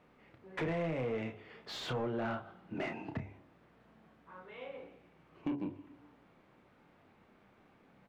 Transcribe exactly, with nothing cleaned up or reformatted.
Cree solamente. Amén.